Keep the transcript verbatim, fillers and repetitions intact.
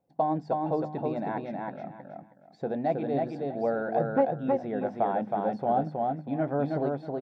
Spawn's supposed to be an action hero. So the negatives were a bit easier to find for this one. Universally